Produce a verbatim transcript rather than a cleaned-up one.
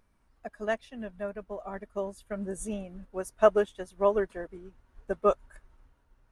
A collection of notable articles from the zine was published as Roller Derby: The Book.